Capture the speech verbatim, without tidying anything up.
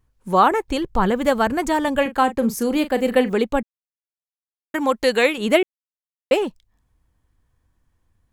வானத்தில் பலவித வர்ணஜாலங்கள் காட்டும் சூரிய கதிர்கள் வெளிப்பட்ட மொட்டுகள் இதழ்